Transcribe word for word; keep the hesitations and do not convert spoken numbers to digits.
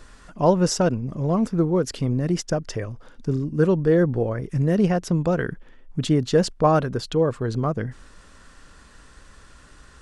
All of a sudden, along through the woods came Nettie Stubtail, the little bear boy, and Nettie had some butter, which he had just bought at the store for his mother.